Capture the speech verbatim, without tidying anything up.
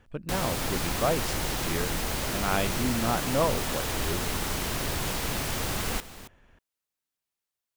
But now give advice, dear, and I do not know what to do.